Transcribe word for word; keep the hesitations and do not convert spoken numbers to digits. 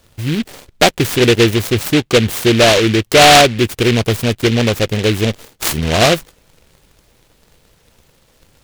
vie, pas que sur les réseaux sociaux comme cela est le cas d'expérimentation actuellement dans certaines régions chinoises.